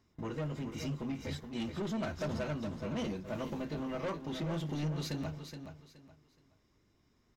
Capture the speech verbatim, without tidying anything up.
bordean los veinticinco mil pesos, e incluso más, estamos hablando en promedio, para no cometer un error, pusimos pudiéndose más.